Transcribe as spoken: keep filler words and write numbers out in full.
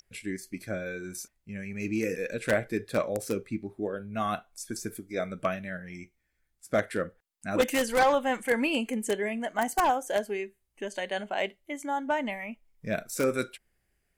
introduced because, you know, you may be attracted to also people who are not specifically on the binary spectrum. Now, Which is relevant for me, considering that my spouse, as we've just identified, is non-binary. Yeah, so the